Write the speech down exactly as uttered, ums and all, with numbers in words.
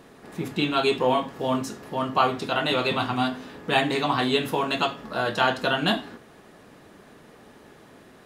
fifteen වගේ phones phone පාවිච්චි කරන්න. ඒ වගේම හැම බ්‍රෑන්ඩ් එකකම high end ෆෝන් එකක් charge කරන්න